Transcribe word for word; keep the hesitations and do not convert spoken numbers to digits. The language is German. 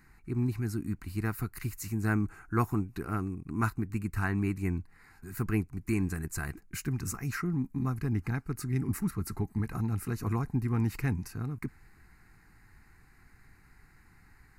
eben nicht mehr so üblich. Jeder verkriecht sich in seinem Loch und äh, macht mit digitalen Medien, verbringt mit denen seine Zeit. Stimmt, es ist eigentlich schön, mal wieder in die Kneipe zu gehen und Fußball zu gucken mit anderen, vielleicht auch Leuten, die man nicht kennt. Ja, da gibt